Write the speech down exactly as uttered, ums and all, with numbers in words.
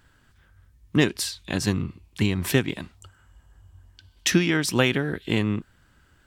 Newts, as in the amphibian. Two years later, in